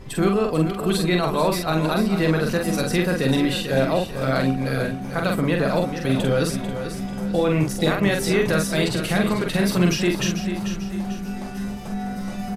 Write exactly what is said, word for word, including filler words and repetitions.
Ich höre und Grüße gehen auch raus an Andi, der mir das letztens erzählt hat, der nämlich äh, auch äh, ein äh, Cutter von mir, der auch Spediteur ist. Und der hat mir erzählt, dass eigentlich die Kernkompetenz von dem Spediteur